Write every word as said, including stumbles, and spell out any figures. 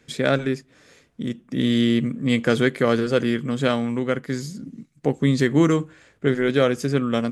sociales y, y, y en caso de que vaya a salir, no sé, a un lugar que es un poco inseguro, prefiero llevar este celular